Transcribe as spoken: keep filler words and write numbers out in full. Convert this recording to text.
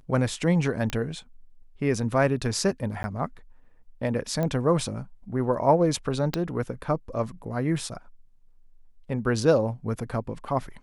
When a stranger enters, he is invited to sit in a hammock, and at Santa Rosa, we were always presented with a cup of guayusa. In Brazil, with a cup of coffee.